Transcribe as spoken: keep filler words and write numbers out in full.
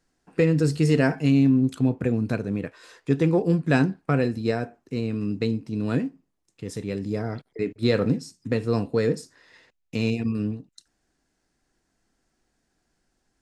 Pero entonces quisiera em, como preguntarte, mira, yo tengo un plan para el día em, veintinueve, que sería el día de viernes, perdón, jueves. em,